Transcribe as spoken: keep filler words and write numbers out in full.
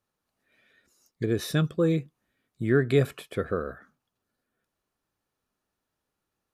It is simply your gift to her.